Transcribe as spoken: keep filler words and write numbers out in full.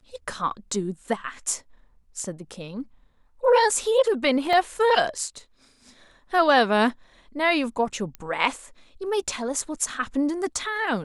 "He can't do that," said the king, "or else he'd have been here first. However, now you've got your breath, you may tell us what's happened in the town."